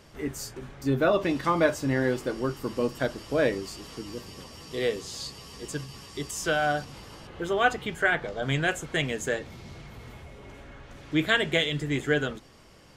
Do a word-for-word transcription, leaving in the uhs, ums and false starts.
It's developing combat scenarios that work for both type of plays is pretty difficult. It is. It's a. It's uh. There's a lot to keep track of. I mean, that's the thing is that we kind of get into these rhythms.